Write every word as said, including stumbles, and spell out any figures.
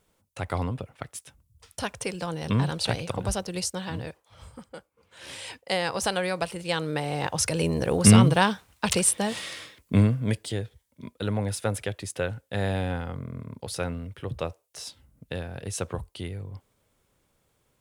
tacka honom för faktiskt. Tack till Daniel mm, Adams-Ray. Daniel. Hoppas att du lyssnar här mm. nu. eh, och sen har du jobbat lite grann med Oskar Lindros mm. och andra artister. Mm, mycket, eller många svenska artister. Eh, och sen plåtat eh, A$AP Rocky och